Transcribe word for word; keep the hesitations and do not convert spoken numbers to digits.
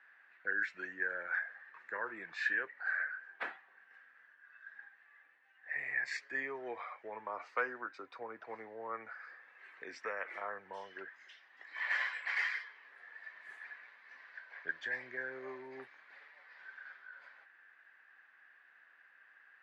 There's the uh, Guardian ship. And still one of my favorites of twenty twenty-one is that Ironmonger. The Django.